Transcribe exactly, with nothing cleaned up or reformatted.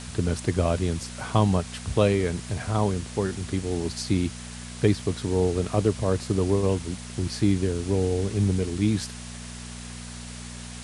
domestic audience, how much play and, and how important people will see Facebook's role in other parts of the world. We, we see their role in the Middle East.